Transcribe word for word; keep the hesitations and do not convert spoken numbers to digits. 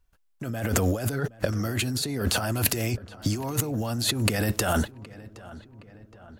No matter the weather, emergency, or time of day, you're the ones who get it done.